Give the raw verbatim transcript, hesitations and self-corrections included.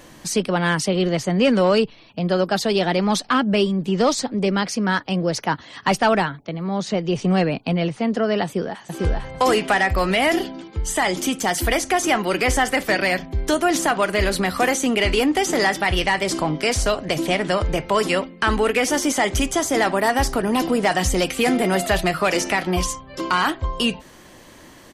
sí que van a seguir descendiendo. Hoy, en todo caso, llegaremos a veintidós de máxima en Huesca. A esta hora tenemos diecinueve en el centro de la ciudad. ciudad. Hoy para comer, salchichas frescas y hamburguesas de Ferrer. Todo el sabor de los mejores ingredientes en las variedades con queso, de cerdo, de pollo. Hamburguesas y salchichas elaboradas con una cuidada selección de nuestras mejores carnes. Ah, y